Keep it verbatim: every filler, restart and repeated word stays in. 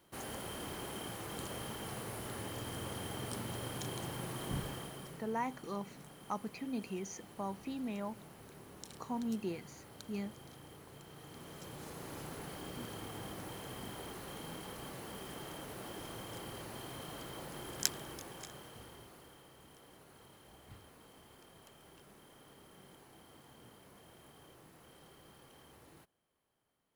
The lack of opportunities for female comedians in